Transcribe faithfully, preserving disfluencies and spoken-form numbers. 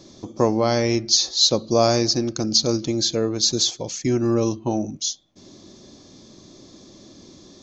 provides supplies and consulting services for funeral homes.